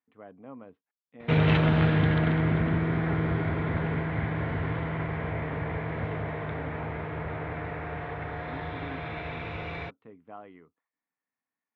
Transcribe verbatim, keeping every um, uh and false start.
to adenomas. And uptake value.